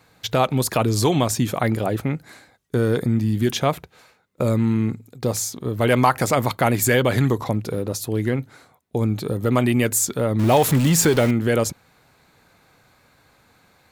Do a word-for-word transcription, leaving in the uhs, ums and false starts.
Staat muss gerade so massiv eingreifen äh, in die Wirtschaft, ähm, dass, weil der Markt das einfach gar nicht selber hinbekommt, äh, das zu regeln. Und äh, wenn man den jetzt ähm, laufen ließe, dann wäre das